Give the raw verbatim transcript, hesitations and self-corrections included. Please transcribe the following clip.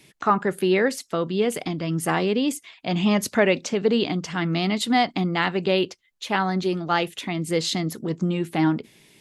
conquer fears, phobias, and anxieties, enhance productivity and time management, and navigate challenging life transitions with newfound